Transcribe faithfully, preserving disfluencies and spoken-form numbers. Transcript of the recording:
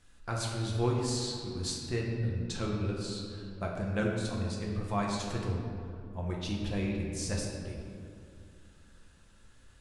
As for his voice, it was thin and toneless, like the notes on his improvised fiddle, on which he played incessantly.